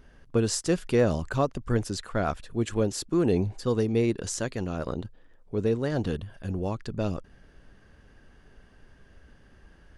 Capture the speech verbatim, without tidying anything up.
But a stiff gale caught the prince's craft, which went spooning till they made a second island, where they landed and walked about.